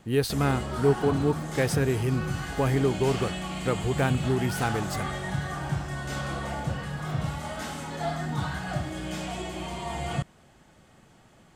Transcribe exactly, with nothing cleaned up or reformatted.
यसमा लोपोन्मुख कैसर ए हिन्द, पहेँलो गोर्गोन र भुटान ग्लोरी सामेल छन्।